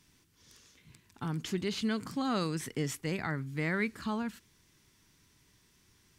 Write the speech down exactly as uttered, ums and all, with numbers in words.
Um, traditional clothes is they are very colorful.